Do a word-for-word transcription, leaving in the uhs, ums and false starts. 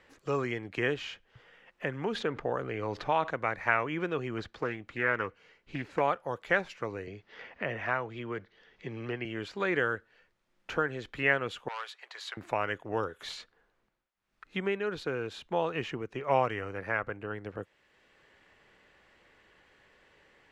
Lillian Gish. And most importantly, he'll talk about how, even though he was playing piano, he thought orchestrally, and how he would, in many years later, turn his piano scores into symphonic works. You may notice a small issue with the audio that happened during the recording.